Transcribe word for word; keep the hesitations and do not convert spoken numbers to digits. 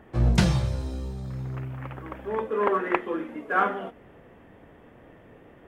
Nosotros le solicitamos